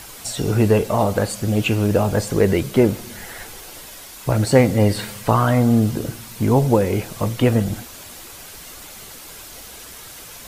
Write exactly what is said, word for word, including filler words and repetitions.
to who they are. That's the nature of who they are. That's the way they give. What I'm saying is, find your way of giving.